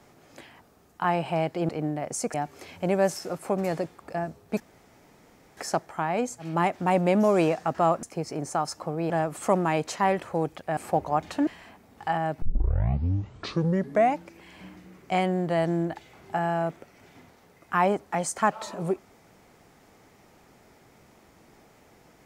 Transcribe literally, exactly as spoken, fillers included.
I had in, in uh, six years, and it was for me a uh, big surprise. My, my memory about this in South Korea uh, from my childhood uh, forgotten, uh, drew me back, and then uh, I, I start re